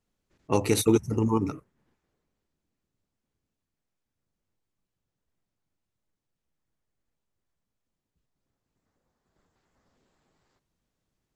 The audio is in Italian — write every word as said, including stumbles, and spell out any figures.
Ho chiesto questa domanda.